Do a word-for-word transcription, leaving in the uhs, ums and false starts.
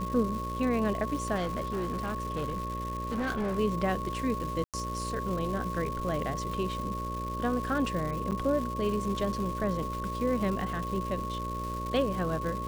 who, hearing on every side that he was intoxicated, did not in the least doubt the truth of this certainly not very polite assertion, but on the contrary implored the ladies and gentlemen present to procure him a hackney coach. They, however,